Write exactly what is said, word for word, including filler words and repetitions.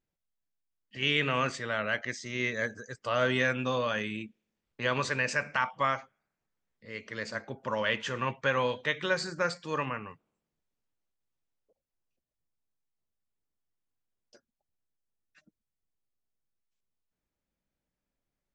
Sí, no, sí, la verdad que sí, es- estaba viendo ahí, digamos, en esa etapa eh, que le saco provecho, ¿no? Pero, ¿qué clases das tú, hermano?